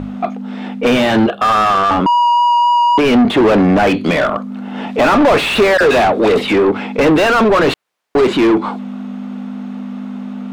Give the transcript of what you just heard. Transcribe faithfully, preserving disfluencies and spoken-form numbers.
and um, into a nightmare. And I'm going to share that with you, and then I'm going to share with you